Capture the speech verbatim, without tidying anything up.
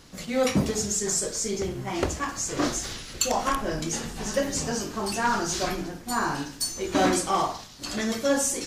Fewer businesses succeed in paying taxes. What happens is the deficit doesn't come down as the government had planned, it goes up. And in the first six